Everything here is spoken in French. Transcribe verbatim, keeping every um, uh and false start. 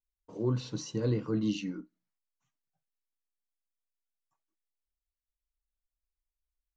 Rôle social et religieux.